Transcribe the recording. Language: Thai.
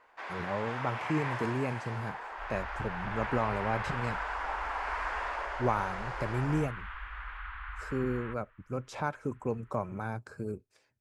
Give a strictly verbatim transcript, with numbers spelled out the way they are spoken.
แล้วบางที่มันจะเลี่ยนใช่ไหมครับแต่ผมรับรองเลยว่าที่เนี่ยหวานแต่ไม่เลี่ยนคือแบบรสชาติคือกลมกล่อมมากคือ